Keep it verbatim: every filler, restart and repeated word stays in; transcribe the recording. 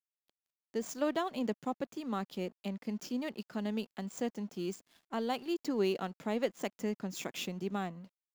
The slowdown in the property market and continued economic uncertainties are likely to weigh on private sector construction demand.